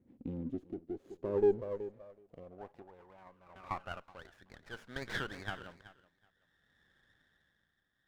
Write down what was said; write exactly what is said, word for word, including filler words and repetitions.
and just get this started and work your way around. That'll pop out of place again. Just make sure that you have it on